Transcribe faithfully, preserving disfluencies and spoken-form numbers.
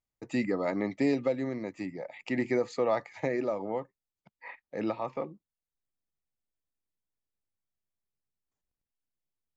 نتيجة بقى، ننتقل بقى اليوم النتيجة. احكي لي كده بسرعة كده ايه الأخبار، ايه اللي حصل؟